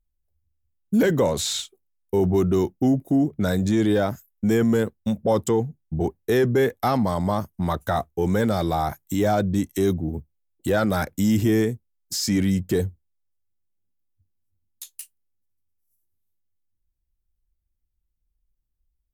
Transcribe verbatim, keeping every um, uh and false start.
Lagos, obodo ukwu Nigeria na-eme mkpọtụ, bụ ebe a ma ama maka omenala ya dị egwu yana ihe siri ike.